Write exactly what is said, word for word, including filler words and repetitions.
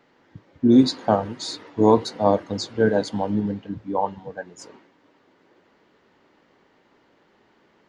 Louis Kahns' works are considered as monumental beyond modernism.